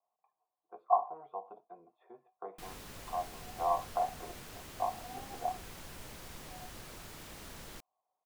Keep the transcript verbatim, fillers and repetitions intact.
This often resulted in the tooth breaking, causing jaw fractures and soft tissue damage.